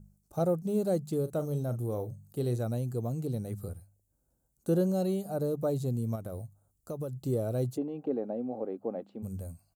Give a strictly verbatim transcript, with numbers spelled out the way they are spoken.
भारतनि राज्यो तामिलनाडुआव गेलेजानाय गोबां गेलेनायफोर। दोरोङारि आरो बायजोनि मादाव काबाड्डिया राज्योनि गेलेनाय महरै गनायथि मोनदों।